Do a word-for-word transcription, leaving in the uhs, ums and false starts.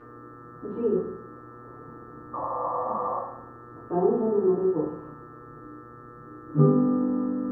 Gee, finally have another voice.